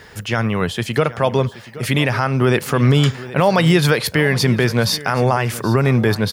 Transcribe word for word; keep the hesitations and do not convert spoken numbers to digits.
of January. So if you've got a problem, if you need a hand with it from me and all my years of experience in business and life running business,